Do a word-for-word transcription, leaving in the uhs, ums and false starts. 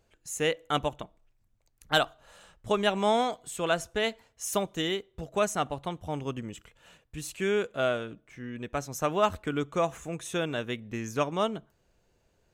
C'est important. Alors, premièrement, sur l'aspect santé, pourquoi c'est important de prendre du muscle ? Puisque euh, tu n'es pas sans savoir que le corps fonctionne avec des hormones